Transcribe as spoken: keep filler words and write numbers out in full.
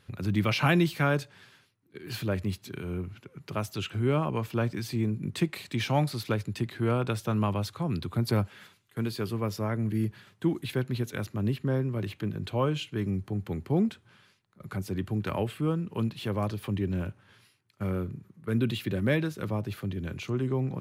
Also die Wahrscheinlichkeit ist vielleicht nicht äh, drastisch höher, aber vielleicht ist sie ein Tick, die Chance ist vielleicht ein Tick höher, dass dann mal was kommt. Du könntest ja, könntest ja sowas sagen wie, du, ich werde mich jetzt erstmal nicht melden, weil ich bin enttäuscht wegen Punkt, Punkt, Punkt. Du kannst ja die Punkte aufführen und ich erwarte von dir eine, äh, wenn du dich wieder meldest, erwarte ich von dir eine Entschuldigung